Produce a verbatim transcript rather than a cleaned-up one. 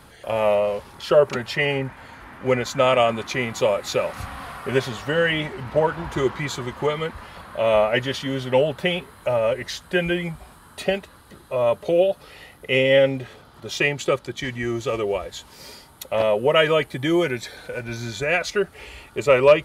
uh, sharpen a chain when it's not on the chainsaw itself. And this is very important to a piece of equipment. Uh, I just use an old tint, uh, extending tint uh, pole and the same stuff that you'd use otherwise. Uh, what I like to do at a, at a disaster is I like